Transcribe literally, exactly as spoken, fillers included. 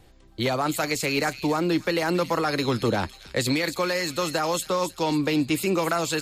y avanza que seguirá actuando y peleando por la agricultura. Es miércoles dos de agosto con veinticinco grados